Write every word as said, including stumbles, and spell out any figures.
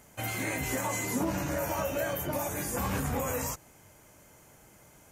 Can't count, two in my left pocket, something's what it's